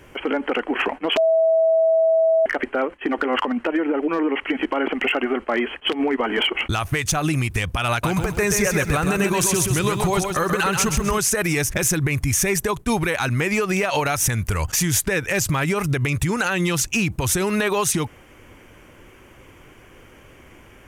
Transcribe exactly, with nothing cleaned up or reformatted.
excelente recurso. No capital, sino que los comentarios de algunos de los principales empresarios del país son muy valiosos. La fecha límite para la competencia, competencia de plan de, plan de negocios, negocios Miller Coors Urban, Urban Entrepreneur Series es el veintiséis de octubre al mediodía hora centro. Si usted es mayor de veintiún años y posee un negocio